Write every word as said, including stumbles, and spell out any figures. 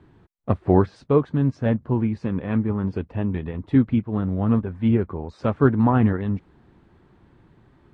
A force spokesman said police and ambulance attended and two people in one of the vehicles suffered minor injuries.